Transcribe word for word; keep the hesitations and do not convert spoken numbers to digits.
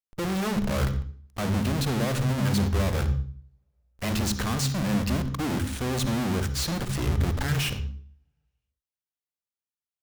For my own part, I begin to love him as a brother, and his constant and deep grief fills me with sympathy and compassion.